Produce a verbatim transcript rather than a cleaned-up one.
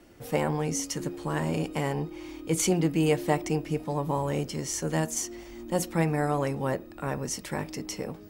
Families to the play, and it seemed to be affecting people of all ages, so that's, that's primarily what I was attracted to.